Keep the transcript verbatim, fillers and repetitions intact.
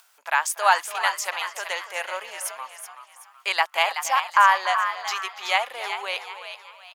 contrasto al finanziamento del terrorismo. E la terza al G D P R U E